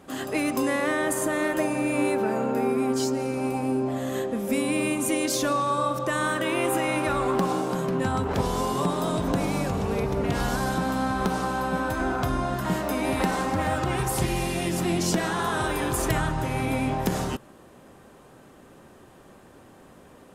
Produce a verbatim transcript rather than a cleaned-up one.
Піднесений величний, він зійшов та ризи його наповнили храм. І ангели всі звіщають святий.